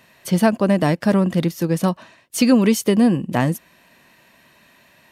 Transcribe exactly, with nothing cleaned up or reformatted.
재산권의 날카로운 대립 속에서 지금 우리 시대는 난